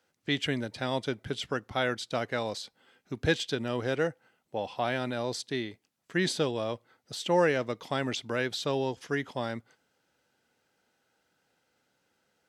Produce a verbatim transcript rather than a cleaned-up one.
featuring the talented Pittsburgh Pirates' Doc Ellis, who pitched a no-hitter while high on L S D. Free Solo, the story of a climber's brave solo free climb